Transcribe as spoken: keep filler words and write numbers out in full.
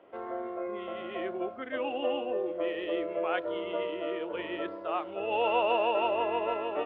И угрюмей могилы самой